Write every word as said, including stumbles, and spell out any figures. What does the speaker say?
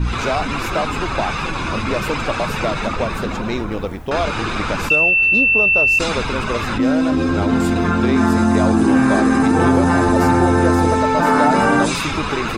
Já em estados do pátio, ampliação de capacidade da quatrocentos e setenta e seis União da Vitória, com duplicação, implantação da Transbrasiliana na cento e cinquenta e três entre Alto e Amparo e Bituva, assim como ampliação da capacidade da cento e cinquenta e três